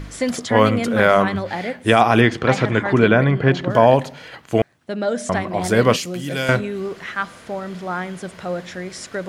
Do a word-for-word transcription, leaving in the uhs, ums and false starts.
Und ähm, ja, AliExpress hat eine coole Landingpage gebaut, wo man auch selber Spiele